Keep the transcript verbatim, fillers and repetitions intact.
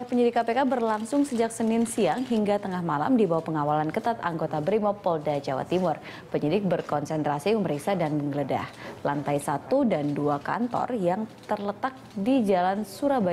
Penyidik K P K berlangsung sejak Senin siang hingga tengah malam di bawah pengawalan ketat anggota Brimob Polda Jawa Timur. Penyidik berkonsentrasi memeriksa dan menggeledah lantai satu dan dua kantor yang terletak di Jalan Surabaya